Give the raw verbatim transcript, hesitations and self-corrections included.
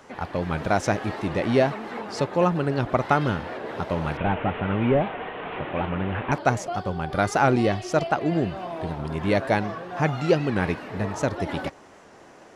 atau Madrasah Ibtidaiyah, sekolah menengah pertama atau Madrasah Tsanawiyah, sekolah menengah atas atau Madrasah Aliyah, serta umum dengan menyediakan hadiah menarik dan sertifikat.